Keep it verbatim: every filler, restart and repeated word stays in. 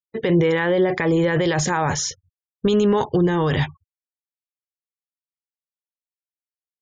dependerá de la calidad de las habas, mínimo una hora.